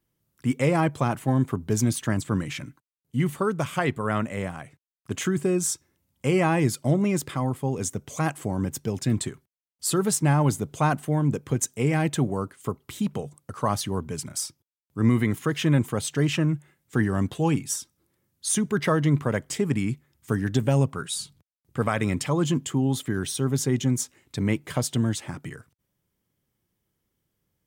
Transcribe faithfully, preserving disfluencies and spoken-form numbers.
the A I platform for business transformation. You've heard the hype around A I. The truth is, A I is only as powerful as the platform it's built into. ServiceNow is the platform that puts A I to work for people across your business, removing friction and frustration for your employees, supercharging productivity for your developers, providing intelligent tools for your service agents to make customers happier.